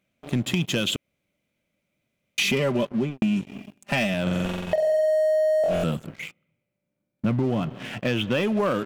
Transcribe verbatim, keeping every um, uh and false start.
can teach us, share what we have with others. Number one, as they work